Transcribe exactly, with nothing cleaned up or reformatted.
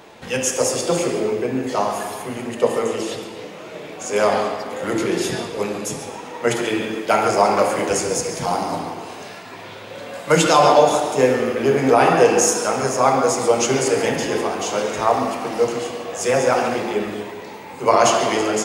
Jetzt, dass ich doch hier oben bin, klar, fühle ich mich doch wirklich sehr glücklich und möchte Ihnen Danke sagen dafür, dass Sie das getan haben. Möchte aber auch dem Living Line Dance Danke sagen, dass Sie so ein schönes Event hier veranstaltet haben. Ich bin wirklich sehr, sehr angenehm überrascht gewesen, als